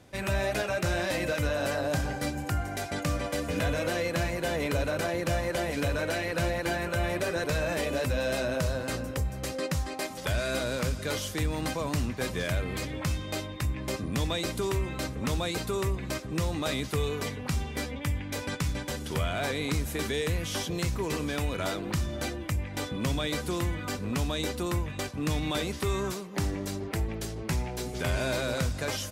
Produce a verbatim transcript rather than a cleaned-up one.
Que es fiu un Pontellel, numai tu, numai tu, numai tu. Tu ai fi veșnicul meu ram, numai tu, numai tu, numai tu. Dacă aș